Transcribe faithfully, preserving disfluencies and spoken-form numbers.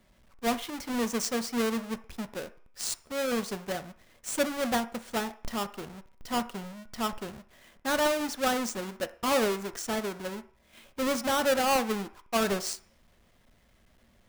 Washington is associated with people, scores of them, sitting about the flat talking, talking, talking, not always wisely, but always excitedly. It is not at all the artist